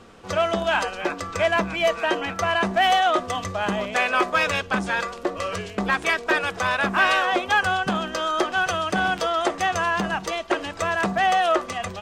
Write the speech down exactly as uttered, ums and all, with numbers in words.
Otro lugar, que la fiesta no es para feo, compadre. Usted no puede pasar, la fiesta no es para feo. Ay, no, no, no, no, no, no, no, que va, la fiesta no es para feo, mi hermano.